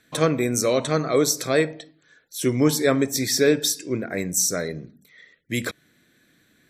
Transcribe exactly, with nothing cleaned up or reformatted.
den Satan austreibt, so muss er mit sich selbst uneins sein. Wie